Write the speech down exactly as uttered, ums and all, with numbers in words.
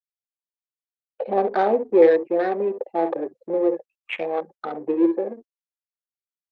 Can I hear Jeremy Pepper's newest chant on Deezer?